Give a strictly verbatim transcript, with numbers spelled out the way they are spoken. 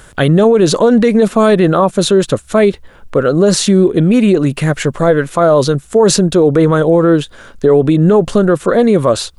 I know it is undignified in officers to fight, but unless you immediately capture Private Files and force him to obey my orders, there will be no plunder for any of us.